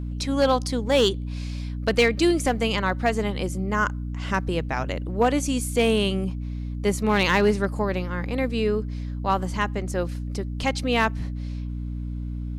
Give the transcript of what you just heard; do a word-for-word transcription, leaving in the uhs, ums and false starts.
too little, too late, but they're doing something and our president is not happy about it. What is he saying this morning? I was recording our interview while this happened, so f- to catch me up,